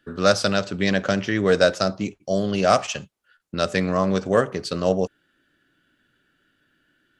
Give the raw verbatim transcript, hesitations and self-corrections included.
blessed enough to be in a country where that's not the only option. Nothing wrong with work. It's a noble